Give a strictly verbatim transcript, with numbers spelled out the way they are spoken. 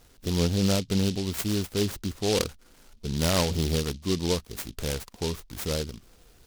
Gimli had not been able to see his face before, but now he had a good look as he passed close beside him.